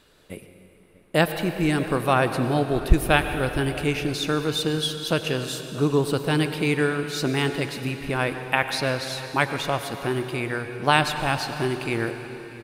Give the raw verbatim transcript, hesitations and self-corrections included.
F T P M provides mobile two-factor authentication services such as Google's Authenticator, Symantec's V P I Access, Microsoft's Authenticator, LastPass Authenticator,